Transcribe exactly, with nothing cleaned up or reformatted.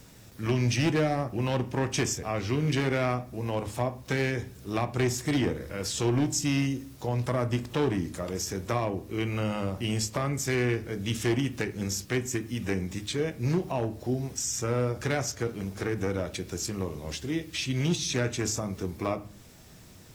lungirea unor procese, ajungerea unor fapte la prescriere, soluții contradictorii care se dau în instanțe diferite, în spețe identice, nu au cum să crească încrederea cetățenilor noștri și nici ceea ce s-a întâmplat